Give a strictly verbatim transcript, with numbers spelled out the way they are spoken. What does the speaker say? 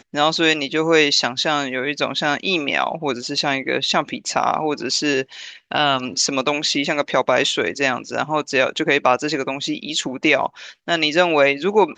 然后所以你就会想象有一种像疫苗，或者是像一个橡皮擦，或者是嗯什么东西，像个漂白水这样子，然后只要就可以把这些个东西移除掉。那你认为如果